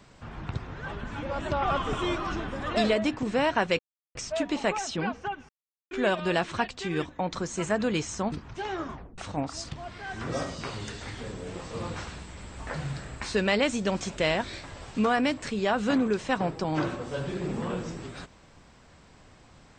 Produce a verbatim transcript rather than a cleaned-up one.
Il a découvert avec stupéfaction l'ampleur de la fracture entre ces adolescents en France. Ce malaise identitaire, Mohamed Tria veut nous le faire entendre.